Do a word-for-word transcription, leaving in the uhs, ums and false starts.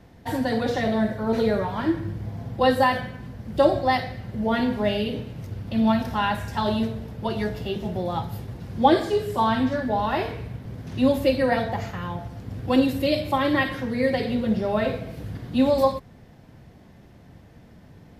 Lessons I wish I learned earlier on was that don't let one grade in one class tell you what you're capable of. Once you find your why, you will figure out the how. When you fit, find that career that you enjoy, you will look